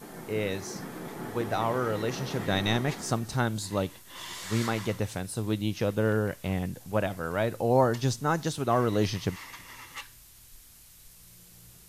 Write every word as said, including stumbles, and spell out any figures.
is with our relationship dynamic, sometimes like we might get defensive with each other and whatever, right? Or just not just with our relationship.